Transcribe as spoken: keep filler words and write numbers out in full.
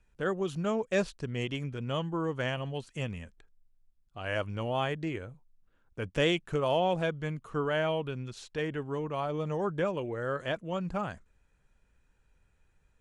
There was no estimating the number of animals in it. I have no idea that they could all have been corralled in the state of Rhode Island or Delaware at one time.